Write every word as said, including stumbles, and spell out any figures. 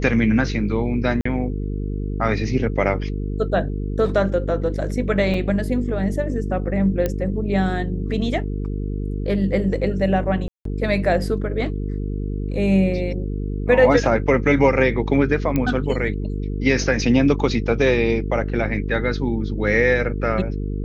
terminan haciendo un daño a veces irreparable. Total, total, total, total. Sí, por ahí buenos influencers está, por ejemplo, este Julián Pinilla, el, el, el de la ruanita, que me cae súper bien. Eh, pero no, está, por ejemplo, el borrego, como es de famoso el borrego, y está enseñando cositas de, para que la gente haga sus huertas,